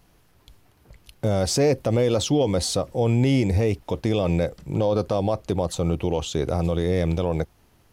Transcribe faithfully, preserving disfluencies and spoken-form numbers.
Se, että meillä Suomessa on niin heikko tilanne, no otetaan Matti Mattsson nyt ulos siitä, hän oli E M neljä